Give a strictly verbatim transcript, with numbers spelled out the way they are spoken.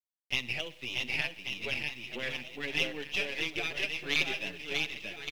and healthy and happy, and when, when, where they were just, they got just created them, created them.